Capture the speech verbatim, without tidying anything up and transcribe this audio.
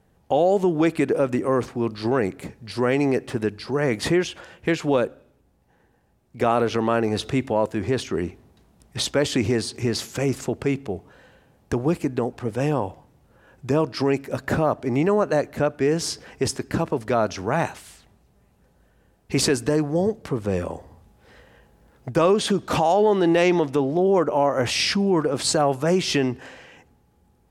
all the wicked of the earth will drink, draining it to the dregs. Here's, here's what God is reminding his people all through history, especially his, his faithful people. The wicked don't prevail. They'll drink a cup. And you know what that cup is? It's the cup of God's wrath. He says they won't prevail. Those who call on the name of the Lord are assured of salvation.